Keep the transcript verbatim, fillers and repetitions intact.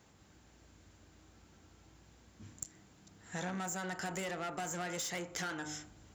рамазана кадырова обозвали шайтанов